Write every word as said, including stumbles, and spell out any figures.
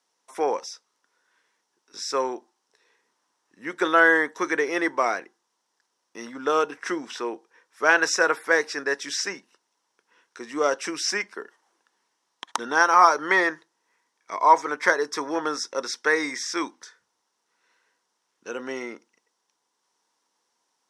force. So you can learn quicker than anybody, and you love the truth. So find the satisfaction that you seek, because you are a true seeker. The nine of hearts men are often attracted to women of the spade suit. That I mean,